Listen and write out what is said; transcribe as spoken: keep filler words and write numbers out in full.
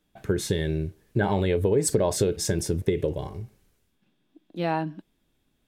person not only a voice, but also a sense of they belong. Yeah.